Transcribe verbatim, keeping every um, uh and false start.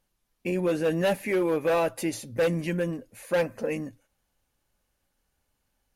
He was a nephew of artist Benjamin Franklin.